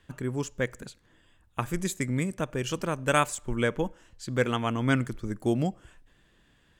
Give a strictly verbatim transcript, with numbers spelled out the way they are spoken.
ακριβούς παίκτες. Αυτή τη στιγμή τα περισσότερα drafts που βλέπω, συμπεριλαμβανομένου και του δικού μου,